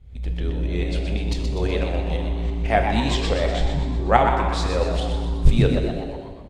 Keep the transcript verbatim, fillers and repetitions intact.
to do is we need to go ahead on and have these tracks route themselves via the